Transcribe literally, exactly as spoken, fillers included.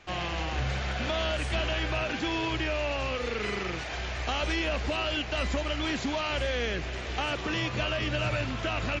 Marca Neymar Junior. Había falta sobre Luis Suárez. Aplica ley de la ventaja.